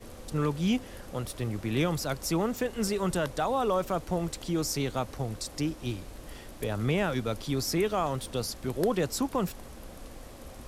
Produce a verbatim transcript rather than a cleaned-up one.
Technologie und den Jubiläumsaktionen finden Sie unter dauerläufer punkt kyocera punkt de. Wer mehr über Kyocera und das Büro der Zukunft